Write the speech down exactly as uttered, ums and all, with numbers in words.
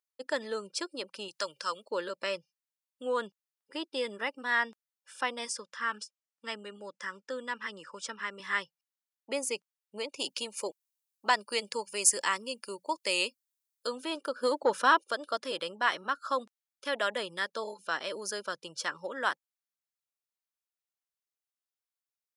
cần lương trước nhiệm kỳ tổng thống của Le Pen. Nguồn: Gideon Rechman, Financial Times, ngày mười một tháng tư năm hai nghìn không trăm hai mươi hai. Biên dịch: Nguyễn Thị Kim Phụng. Bản quyền thuộc về dự án nghiên cứu quốc tế. Ứng viên cực hữu của Pháp vẫn có thể đánh bại Macron, theo đó đẩy NATO và E U rơi vào tình trạng hỗn loạn.